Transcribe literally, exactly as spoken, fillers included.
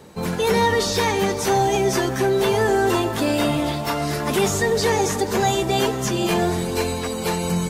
You never share your toys or communicate. I guess I'm just a play date to you.